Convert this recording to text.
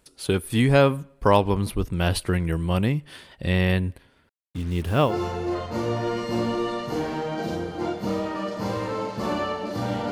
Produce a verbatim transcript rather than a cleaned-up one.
So if you have problems with mastering your money and you need help,